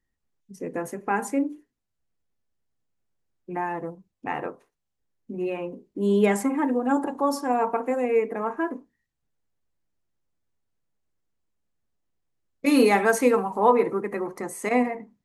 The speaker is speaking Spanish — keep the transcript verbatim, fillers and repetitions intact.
¿Se te hace fácil? Claro, claro. Bien. ¿Y haces alguna otra cosa aparte de trabajar? Sí, algo así como hobby, algo que te guste hacer.